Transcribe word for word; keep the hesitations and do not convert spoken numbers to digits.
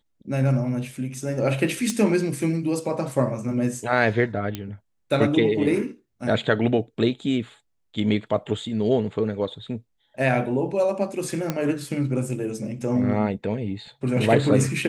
Ainda não, Netflix ainda. Acho que é difícil ter o mesmo filme em duas plataformas, né? Mas Ah, é verdade, né? tá na Porque Globoplay. acho que a Globoplay que, que meio que patrocinou, não foi um negócio assim? É, é, a Globo ela patrocina a maioria dos filmes brasileiros, né? Então, Ah, então é isso. por exemplo, Não acho que vai é por isso sair. que